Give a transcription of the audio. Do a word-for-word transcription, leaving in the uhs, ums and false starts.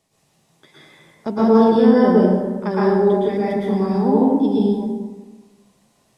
About eleven, I walked back to my home in